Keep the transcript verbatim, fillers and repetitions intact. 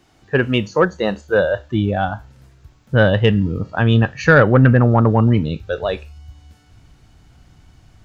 could have made Swords Dance the the uh, the hidden move. I mean, sure, it wouldn't have been a one to one remake, but like,